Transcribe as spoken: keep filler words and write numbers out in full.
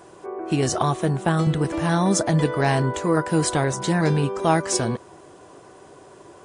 He is often found with pals and the Grand Tour co-stars Jeremy Clarkson.